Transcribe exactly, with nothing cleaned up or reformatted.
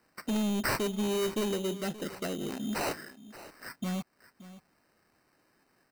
inizio di quello with butterfly wings. No?